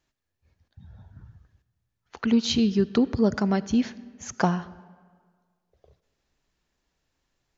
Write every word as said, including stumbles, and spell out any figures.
включи ютуб локомотив ска